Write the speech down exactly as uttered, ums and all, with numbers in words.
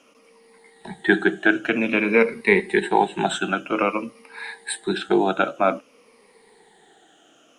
Түүкүттэр кэннилэригэр тэйиччи соҕус массыына турарун, спыышка уота мардык